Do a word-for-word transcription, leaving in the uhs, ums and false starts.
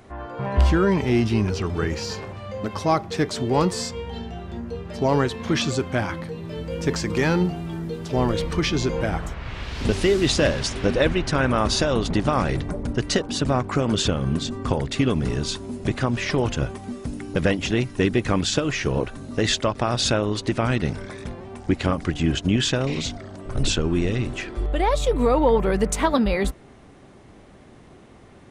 Curing aging is a race. The clock ticks once, telomerase pushes it back. Ticks again, telomerase pushes it back. The theory says that every time our cells divide, the tips of our chromosomes, called telomeres, become shorter. Eventually, they become so short, they stop our cells dividing. We can't produce new cells, and so we age. But as you grow older, the telomeres